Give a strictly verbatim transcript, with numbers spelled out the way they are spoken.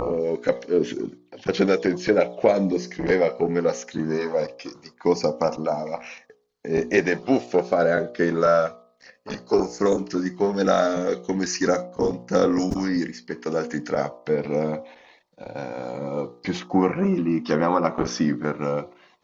eh, cap- eh, facendo attenzione a quando scriveva, come la scriveva e che- di cosa parlava. E- ed è buffo fare anche il, il confronto di come, la- come si racconta lui rispetto ad altri trapper eh, più scurrili, chiamiamola così, per,